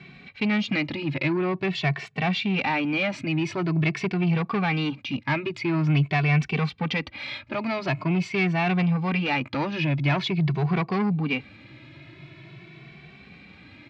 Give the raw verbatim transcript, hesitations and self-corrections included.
Finančné trhy v Európe však straší aj nejasný výsledok brexitových rokovaní či ambiciózny taliansky rozpočet. Prognóza komisie zároveň hovorí aj to, že v ďalších dvoch rokoch bude